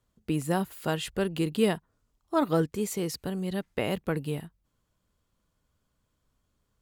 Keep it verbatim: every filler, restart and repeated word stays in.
Pizza فرش پر گر گیا اور غلطی سے اس پر میرا پیر پڑ گیا۔